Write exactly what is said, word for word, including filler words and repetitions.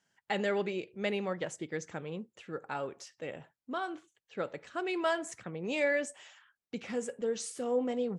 And there will be many more guest speakers coming throughout the month, throughout the coming months, coming years, because there's so many